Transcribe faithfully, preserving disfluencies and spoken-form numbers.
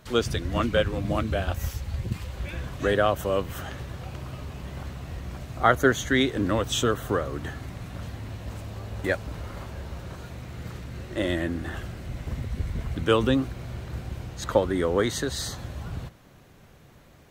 listing, one bedroom, one bath, right off of Arthur Street and North Surf Road. Yep. And the building is called the Oasis.